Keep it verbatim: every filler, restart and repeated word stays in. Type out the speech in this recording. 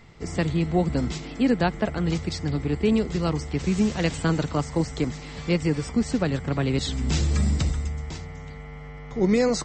Сергей Богдан і рэдактар аналітычнага бюлетэню «Беларускі тыдзень» Александр Класкоўскі. Вядзе дыскусію Валер Карбалевіч. У Менску